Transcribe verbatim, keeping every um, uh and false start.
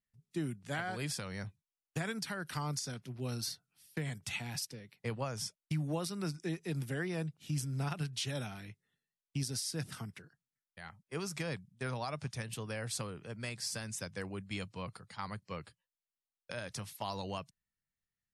Dude, that I believe so, yeah. That entire concept was fantastic. It was. He wasn't, a, in the very end, he's not a Jedi. He's a Sith hunter. Yeah, it was good. There's a lot of potential there, so it, it makes sense that there would be a book or comic book uh, to follow up